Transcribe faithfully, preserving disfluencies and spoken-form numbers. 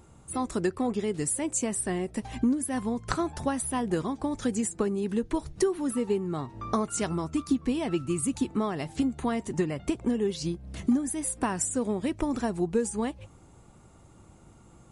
Centre de congrès de Saint-Hyacinthe, nous avons trente-trois salles de rencontres disponibles pour tous vos événements. Entièrement équipés avec des équipements à la fine pointe de la technologie, nos espaces sauront répondre à vos besoins